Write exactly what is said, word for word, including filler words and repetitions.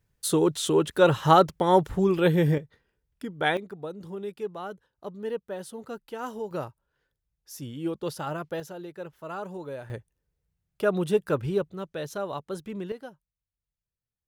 सोच सोचकर हाथ पाँव फूल रहे हैं कि बैंक बंद होने के बाद अब मेरे पैसों का क्या होगा। सीईओ तो सारा पैसा लेकर फरार हो गया है। क्या मुझे कभी अपना पैसा वापस भी मिलेगा?